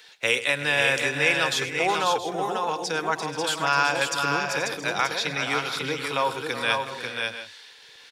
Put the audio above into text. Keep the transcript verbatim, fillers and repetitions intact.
Hey, en uh, de Nederlandse porno-omroep had uh, Martin Bosma het genoemd, hè? Uh, aangezien de Jurgen Geluk, geloof ik, een... Uh,